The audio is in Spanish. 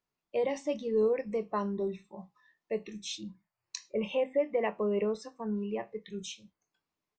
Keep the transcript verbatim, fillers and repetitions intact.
Era seguidor de Pandolfo Petrucci, el jefe de la poderosa familia Petrucci.